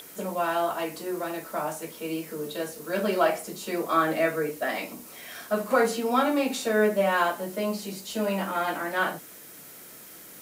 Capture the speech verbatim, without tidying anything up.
Once in a while, I do run across a kitty who just really likes to chew on everything. Of course, you want to make sure that the things she's chewing on are not